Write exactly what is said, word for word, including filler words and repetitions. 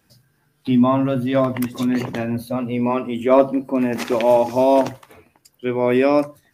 ایمان را زیاد میکنه، در انسان ایمان ایجاد میکنه. دعاها، روایات